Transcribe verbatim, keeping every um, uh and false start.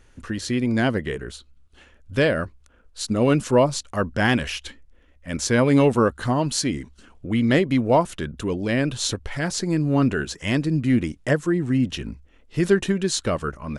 preceding navigators. There, snow and frost are banished, and sailing over a calm sea, we may be wafted to a land surpassing in wonders and in beauty every region hitherto discovered on the